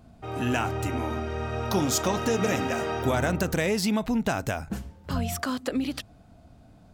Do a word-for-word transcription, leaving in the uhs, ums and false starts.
L'attimo con Scott e Brenda, quarantatreesima puntata. Poi Scott mi ritrovo